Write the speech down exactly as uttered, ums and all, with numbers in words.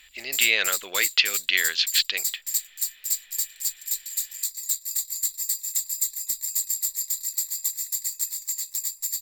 In Indiana, the white-tailed deer is extinct.